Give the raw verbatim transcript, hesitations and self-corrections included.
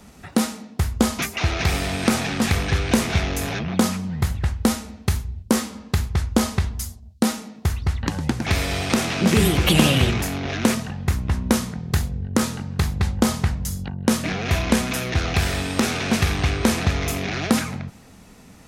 B-Game.